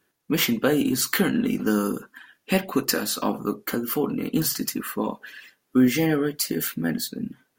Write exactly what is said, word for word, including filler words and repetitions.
Mission Bay is currently the headquarters of the California Institute for Regenerative Medicine.